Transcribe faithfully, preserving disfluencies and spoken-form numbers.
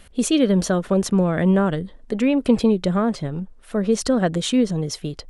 He seated himself once more and nodded. The dream continued to haunt him, for he still had the shoes on his feet.